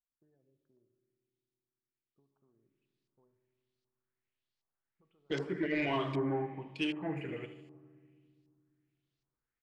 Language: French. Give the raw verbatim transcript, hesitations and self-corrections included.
Oui, avec euh, d'autres. euh, Oui, d'autres Parce que activités. pour moi, de mon côté, comme je l'avais